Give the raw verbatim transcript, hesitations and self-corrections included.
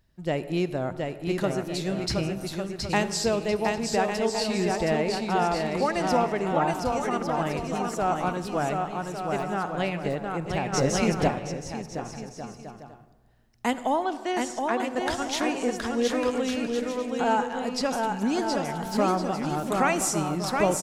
Day either, Day either because of Juneteenth, and so they won't and be back till so Tuesday. Tuesday. Uh, Cornyn's uh, already left. He's on a plane. He's uh, on his way. On his way. If not landed in Texas, he's done. He's done. He's done. And all of this, all I mean, the country is literally, literally uh, just reeling from uh, crises, both